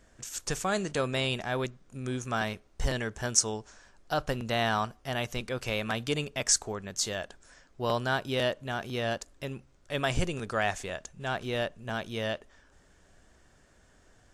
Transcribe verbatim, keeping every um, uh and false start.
To find the domain, I would move my pen or pencil up and down, and I think, okay, am I getting X coordinates yet? Well, not yet, not yet. And am I hitting the graph yet? Not yet, not yet.